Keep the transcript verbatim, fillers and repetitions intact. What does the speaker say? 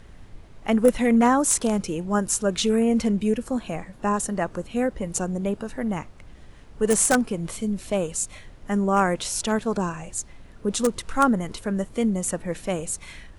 And with her now scanty, once luxuriant and beautiful hair fastened up with hairpins on the nape of her neck, with a sunken, thin face, and large, startled eyes, which looked prominent from the thinness of her face,